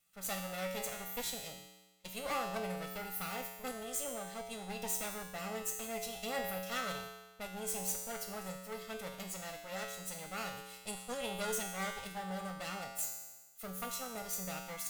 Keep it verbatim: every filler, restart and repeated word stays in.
percent of Americans are deficient in. If you are a woman over thirty-five, magnesium will help you rediscover balance, energy, and vitality. Magnesium supports more than three hundred enzymatic reactions in your body, including those involved in hormonal balance. From functional medicine doctors